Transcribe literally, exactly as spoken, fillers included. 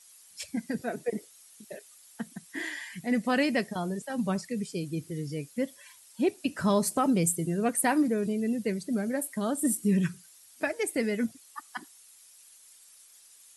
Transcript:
Ben böyle düşünüyorum. Hani, parayı da kaldırsan başka bir şey getirecektir. Hep bir kaostan besleniyoruz. Bak sen bile örneğinde ne demiştin? Ben biraz kaos istiyorum. Ben de severim.